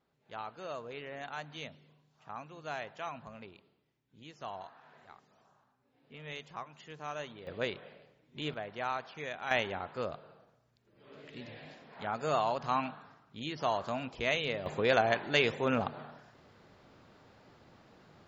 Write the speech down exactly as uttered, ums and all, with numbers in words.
雅各为人安静，常住在帐篷里。以扫雅因为常吃他的野味，利百加却爱雅各。雅各熬汤，以扫从田野回来，累昏了。